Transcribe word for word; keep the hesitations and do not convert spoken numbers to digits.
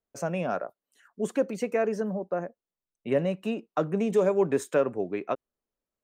पैसा नहीं आ रहा, उसके पीछे क्या रीजन होता है? यानी कि अग्नि जो है वो डिस्टर्ब हो गई।